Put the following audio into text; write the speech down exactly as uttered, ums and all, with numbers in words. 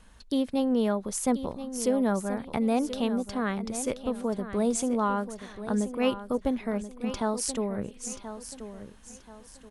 Evening meal was simple, soon over, and then came the time to sit before the blazing logs on the great open hearth and tell stories.